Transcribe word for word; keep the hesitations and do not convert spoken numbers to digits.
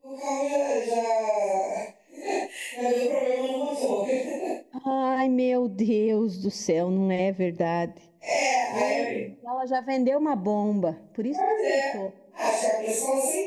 O carro já, já, já deu problema no motor. Ai, meu Deus do céu, não é verdade. É, aí... Ela já vendeu uma bomba, por isso que acertou. Acho que a pessoa